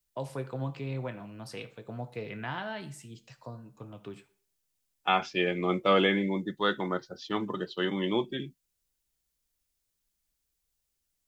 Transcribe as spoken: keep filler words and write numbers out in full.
¿O fue como que, bueno, no sé, fue como que de nada y seguiste con, con lo tuyo? Así es, no entablé ningún tipo de conversación porque soy un inútil.